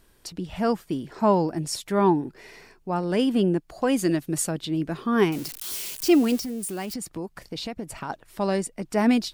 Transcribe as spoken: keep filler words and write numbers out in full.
to be healthy, whole and strong, while leaving the poison of misogyny behind. Tim Winton's latest book, The Shepherd's Hut, follows a damaged